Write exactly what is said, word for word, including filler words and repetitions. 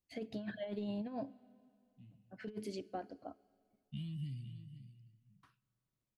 最近流行りのうん。フルーツジッパーとか。うん。